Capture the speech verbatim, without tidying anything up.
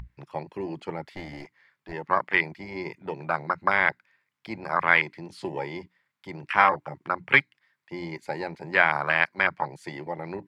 ของครูชลธีโดยเฉพาะเพลงที่โด่งดังมากๆกินอะไรถึงสวยกินข้าวกับน้ำพริกที่สายันสัญญาและแม่ผ่องศรีวรนุช